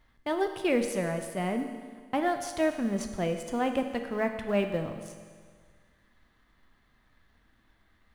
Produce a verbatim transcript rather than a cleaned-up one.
"Now look here, sir," I said. "I don't stir from this place till I get the correct way bills."